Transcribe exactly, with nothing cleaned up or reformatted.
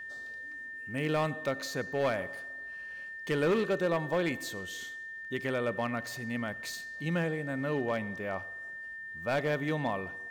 Meile antakse poeg, kelle õlgadel on valitsus ja kellele pannakse nimeks imeline nõuandja, vägev Jumal,